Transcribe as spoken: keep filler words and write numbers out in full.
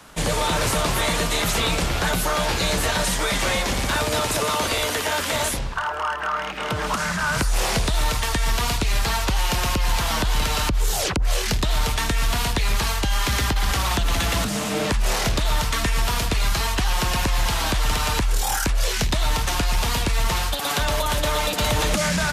The world is open to deep sea. I'm from in the sweet dream. I'm not alone in the darkness. I wanna know you can work us.